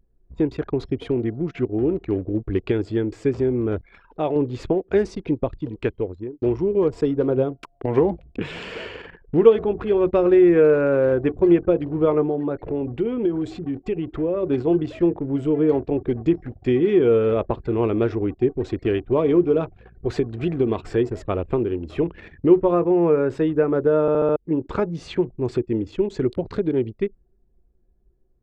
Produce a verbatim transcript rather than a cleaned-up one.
deuxième circonscription des Bouches-du-Rhône qui regroupe les quinzième, seizième arrondissements ainsi qu'une partie du quatorzième. Bonjour Saïd Hamada. Bonjour. Vous l'aurez compris, on va parler euh, des premiers pas du gouvernement Macron deux, mais aussi du territoire, des ambitions que vous aurez en tant que député euh, appartenant à la majorité pour ces territoires et au-delà pour cette ville de Marseille. Ça sera à la fin de l'émission. Mais auparavant, euh, Saïd Hamada, une tradition dans cette émission, c'est le portrait de l'invité.